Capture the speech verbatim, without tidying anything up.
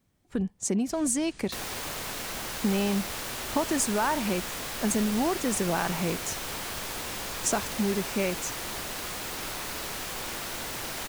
Zijn niet onzeker. Nee, God is waarheid en zijn woord is de waarheid. Zachtmoedigheid.